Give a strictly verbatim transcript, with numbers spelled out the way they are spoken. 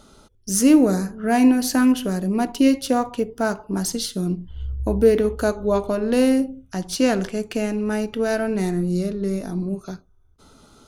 Ziwa Rhino Sanctuary ma tye cok ki pak ma Cicon obedo ka gwoko lee acel keken ma itwero neno iye lee amuka.